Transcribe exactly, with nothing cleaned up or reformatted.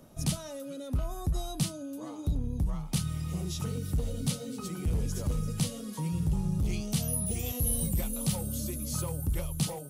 Spy when I'm on the move. Rock, rock. Headed straight for the money. G, here we go. G, we got the whole city sold up, rolled